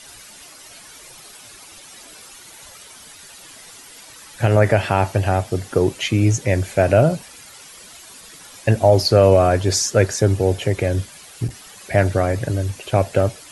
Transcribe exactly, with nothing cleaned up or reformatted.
Kind of like a half and half with goat cheese and feta. And also uh, just like simple chicken, pan fried and then chopped up.